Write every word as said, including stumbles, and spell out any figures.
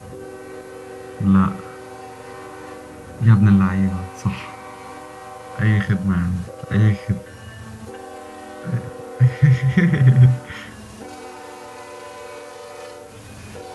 لا يا ابن اللعيبة، صح. أي خدمة يا عم، أي خدمة.